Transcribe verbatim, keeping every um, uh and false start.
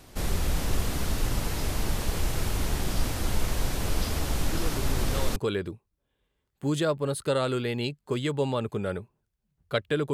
అనుకోలేదు. పూజా పునస్కారాలు లేని కొయ్యబొమ్మ అనుకున్నాను. కట్టెలు